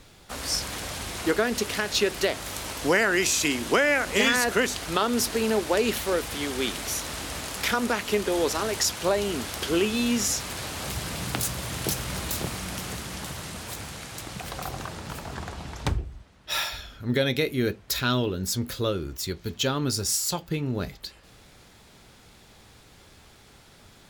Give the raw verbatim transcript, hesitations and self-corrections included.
You're going to catch your death. Where is she? Where Dad, is Chris? Mum's been away for a few weeks. Come back indoors. I'll explain, please. I'm going to get you a towel and some clothes. Your pyjamas are sopping wet.